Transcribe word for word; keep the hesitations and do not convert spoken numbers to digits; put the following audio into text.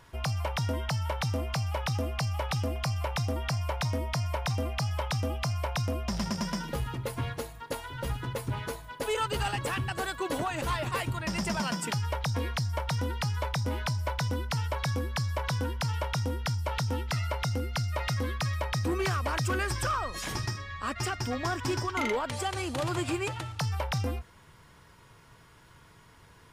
বিরোধী দলের ঝান্ডা ধরে খুব হই হাই হাই করে নিচে বেড়াচ্ছে। তুমি আবার চলে এসছো? আচ্ছা তোমার কি কোনো লজ্জা নেই বলো দেখিনি?